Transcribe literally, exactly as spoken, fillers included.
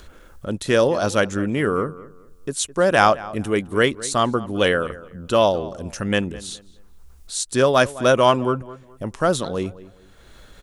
until, as I drew nearer, it spread out into a great somber glare, dull and tremendous. Still I fled onward, and presently